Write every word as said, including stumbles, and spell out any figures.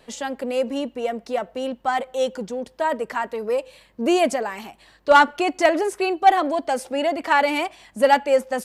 निशंक ने भी पीएम की अपील पर एकजुटता दिखाते हुए दिए जलाए हैं। तो आपके टेलीविजन स्क्रीन पर हम वो तस्वीरें दिखा रहे हैं, जरा तेज